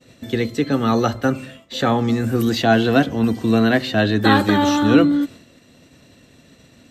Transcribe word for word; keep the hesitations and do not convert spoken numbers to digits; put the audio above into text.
gerekecek ama Allah'tan Xiaomi'nin hızlı şarjı var. Onu kullanarak şarj ederiz diye düşünüyorum.